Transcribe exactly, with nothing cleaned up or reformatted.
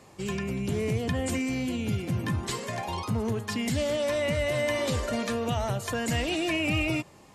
ஏனடி மூச்சிலே புதுவாசனை